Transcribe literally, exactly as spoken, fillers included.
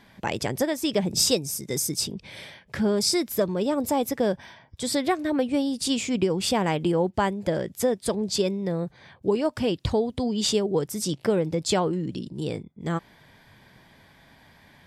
白讲，这个是一个很现实的事情。可是怎么样在这个就是让他们愿意继续留下来留班的这中间呢，我又可以偷渡一些我自己个人的教育理念，那